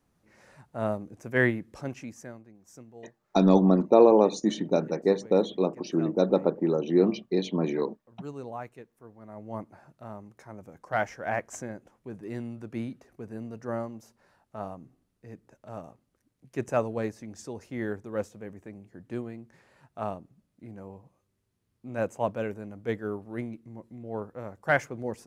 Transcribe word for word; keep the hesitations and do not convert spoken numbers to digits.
Um, it's a very punchy sounding symbol. En augmentar l'elasticitat d'aquestes, la possibilitat de patir lesions és major. I really like it for when I want um, kind of a crasher accent within the beat, within the drums. Um, it uh, gets out of the way so you can still hear the rest of everything you're doing. Um, you know, and that's a lot better than a bigger ring, more uh, crash with more